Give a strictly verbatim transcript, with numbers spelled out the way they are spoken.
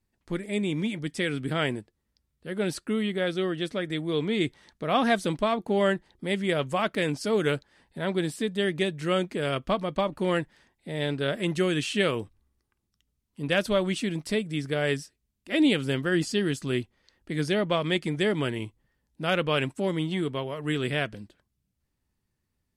put any meat and potatoes behind it. They're going to screw you guys over just like they will me. But I'll have some popcorn, maybe a vodka and soda, and I'm going to sit there, get drunk, uh, pop my popcorn, and uh, enjoy the show. And that's why we shouldn't take these guys, any of them, very seriously, because they're about making their money, not about informing you about what really happened.